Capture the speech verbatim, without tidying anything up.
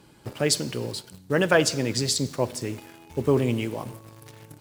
replacement doors, renovating an existing property or building a new one.